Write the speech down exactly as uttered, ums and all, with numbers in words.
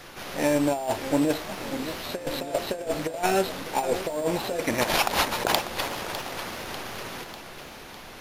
And uh, when this when this set, setup dries, I will start on the second half.